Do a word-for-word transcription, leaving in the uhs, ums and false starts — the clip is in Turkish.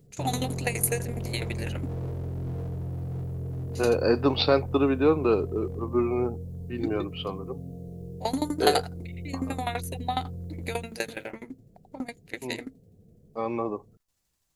çoğunlukla izledim diyebilirim. Adam Sandler'ı biliyorum da öbürünü bilmiyorum sanırım. Onun da evet. Bir filmi var, sana gönderirim. Komik bir film. Anladım.